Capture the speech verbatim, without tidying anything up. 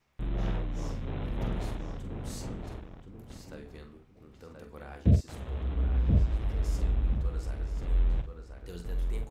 Está vivendo com tanta coragem, se expondo, crescendo em todas as áreas. Deus dentro tem